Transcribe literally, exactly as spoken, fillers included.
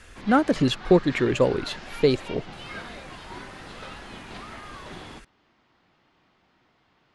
Not that his portraiture is always faithful.